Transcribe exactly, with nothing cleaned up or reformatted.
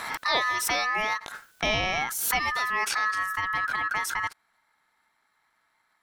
Oh, saying that. Uh, some of those weird changes that have been put in place for the